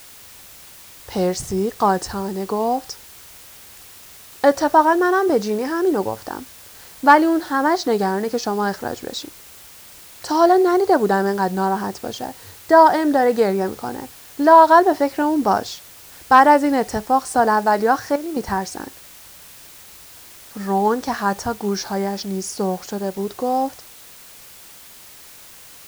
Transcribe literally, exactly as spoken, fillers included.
پرسی قاطعانه گفت اتفاقا منم به جینی همینو گفتم. ولی اون همش نگرانه که شما اخراج بشین. تا حالا ندیده بودم اینقدر ناراحت باشه. دائم داره گریه میکنه. لااقل به فکر اون باش. بعد از این اتفاق سال اولیا خیلی میترسن. رون که حتی گوشهایش نیز سرخ شده بود گفت